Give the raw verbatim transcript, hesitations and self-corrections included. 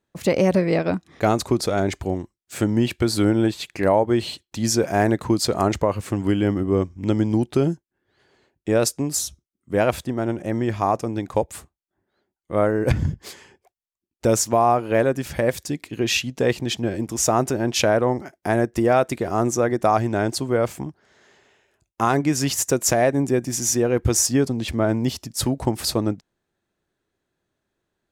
auf der Erde wäre. Ganz kurzer Einsprung. Für mich persönlich glaube ich, diese eine kurze Ansprache von William über eine Minute, erstens, werft ihm einen Emmy hart an den Kopf, weil das war relativ heftig, regietechnisch eine interessante Entscheidung, eine derartige Ansage da hineinzuwerfen. Angesichts der Zeit, in der diese Serie passiert, und ich meine nicht die Zukunft, sondern